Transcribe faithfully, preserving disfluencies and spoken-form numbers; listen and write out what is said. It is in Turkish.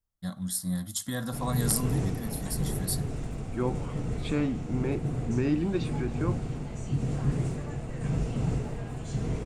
Yapmışsın ya. Hiçbir yerde falan yazılı değil miydi Netflix'in şifresi? Yok şey, me- mailin de şifresi yok.